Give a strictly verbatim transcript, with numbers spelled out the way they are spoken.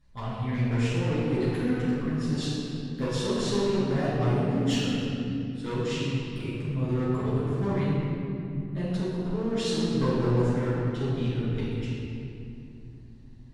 On hearing her story, it occurred to the princess that so silly a lad might amuse her. So she gave the mother a golden florin, and took poor silly Bobo with her to be her page.